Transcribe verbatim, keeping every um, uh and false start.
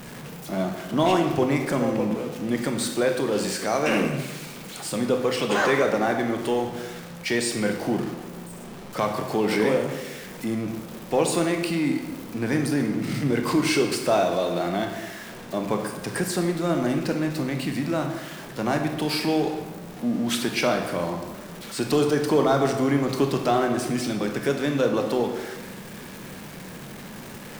No, in po nekem, nekem spletu raziskave sem videl prišlo do tega, da naj bi imel to čez Merkur, kakorkoli že. In pol so neki, ne vem, zdaj Merkur še obstaja, valjda, ne? Ampak takrat sem videla na internetu nekaj videla, da naj bi to šlo v, v stečaj, kao. Se to zdaj tako, najbolj govorimo tako totalne nesmisle, ampak takrat vem, da je bila to